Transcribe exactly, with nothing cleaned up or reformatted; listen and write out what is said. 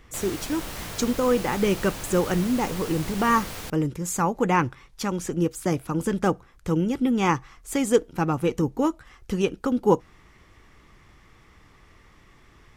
Sự trước, chúng tôi đã đề cập dấu ấn Đại hội lần thứ ba và lần thứ sáu của Đảng trong sự nghiệp giải phóng dân tộc, thống nhất nước nhà, xây dựng và bảo vệ Tổ quốc, thực hiện công cuộc